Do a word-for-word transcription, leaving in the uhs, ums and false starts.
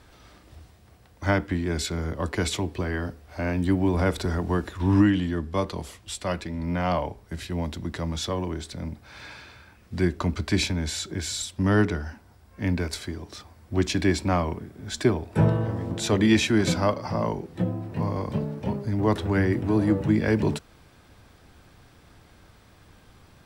happy as an orchestral player, and you will have to have work really your butt off starting now if you want to become a soloist. And the competition is, is murder in that field, which it is now still. I mean, so the issue is how, how uh, in what way will you be able to